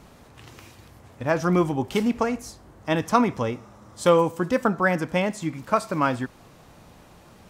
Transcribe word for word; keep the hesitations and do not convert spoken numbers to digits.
It has removable kidney plates and a tummy plate, so for different brands of pants you can customize your